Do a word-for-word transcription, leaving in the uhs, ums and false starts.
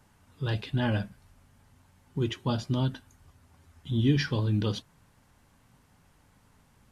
like an Arab, which was not unusual in those